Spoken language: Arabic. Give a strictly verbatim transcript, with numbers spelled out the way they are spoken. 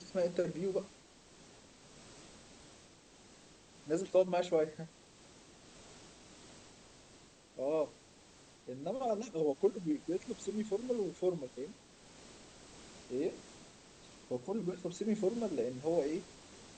اسمها انترفيو بقى، لازم تقعد معاه شويه. اه انما لا، هو كله بي- بيطلب سيمي فورمال وفورمال، فاهم؟ ايه، هو كله بيطلب سيمي فورمال لان هو ايه،